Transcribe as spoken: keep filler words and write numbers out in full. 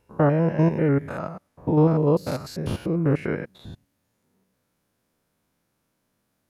Ryan and Erica, who have a successful retreat.